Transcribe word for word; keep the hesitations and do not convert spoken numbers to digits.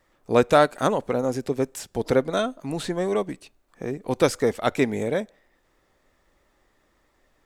Leták, áno, pre nás je to vec potrebná a musíme ju robiť. Hej. Otázka je v akej miere.